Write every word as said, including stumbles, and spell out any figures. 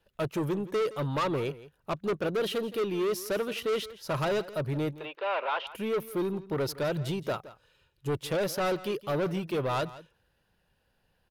अचुविंते अम्मा में अपने प्रदर्शन के लिए सर्वश्रेष्ठ सहायक अभिनेत्री का राष्ट्रीय फ़िल्म पुरस्कार जीता, जो छह साल की अवधि के बाद